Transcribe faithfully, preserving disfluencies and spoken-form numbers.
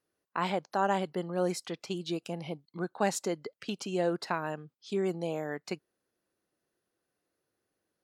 I had thought I had been really strategic and had requested P T O time here and there to